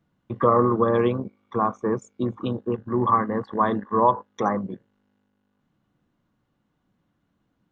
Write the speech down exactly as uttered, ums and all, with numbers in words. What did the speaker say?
A girl wearing glasses is in a blue harness while rock climbing.